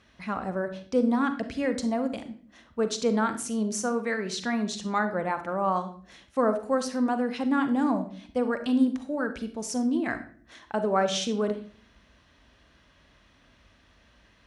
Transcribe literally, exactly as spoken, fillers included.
however, did not appear to know them, which did not seem so very strange to Margaret after all, for of course her mother had not known there were any poor people so near, otherwise she would